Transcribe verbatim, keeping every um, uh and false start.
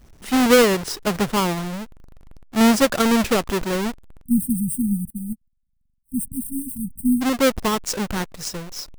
Few words of the following. Music uninterruptedly. This is a simulator. Discussions of tunable plots and practices.